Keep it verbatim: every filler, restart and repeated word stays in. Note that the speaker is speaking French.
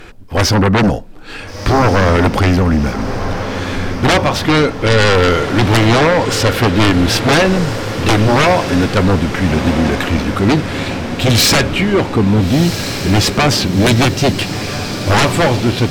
vraisemblablement, pour euh, le président lui-même. Non, parce que euh, le président, ça fait des semaines, des mois, et notamment depuis le début de la crise du Covid, qu'il sature, comme on dit, l'espace médiatique. Alors, à force de